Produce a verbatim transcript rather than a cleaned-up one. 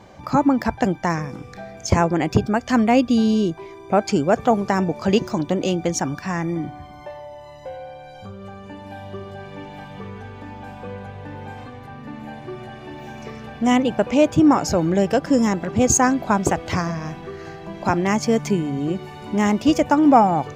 ข้อบังคับต่างๆชาววันอาทิตย์มักทำได้ดีเพราะถือว่าตรงตามบุคลิกของตนเองเป็นสำคัญงานอีกประเภทที่เหมาะสมเลยก็คืองานประเภทสร้างความศรัทธาความน่าเชื่อถืองานที่จะต้องบอก